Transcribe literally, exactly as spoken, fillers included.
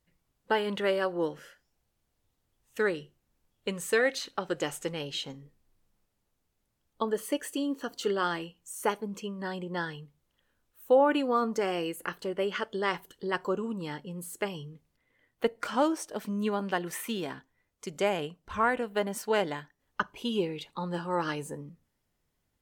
by Andrea Wolf. three. In Search of a Destination. On the sixteenth of July, seventeen ninety-nine, forty-one days after they had left La Coruña in Spain, the coast of New Andalusia, today part of Venezuela, appeared on the horizon.